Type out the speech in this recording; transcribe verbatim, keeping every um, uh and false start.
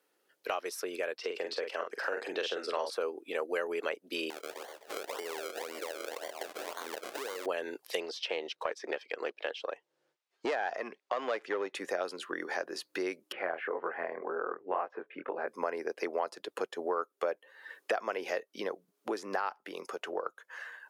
But obviously you got to take into account the current conditions and also, you know, where we might be when things change quite significantly, potentially. Yeah, and unlike the early two thousands where you had this big cash overhang where lots of people had money that they wanted to put to work, but that money had, you know, was not being put to work.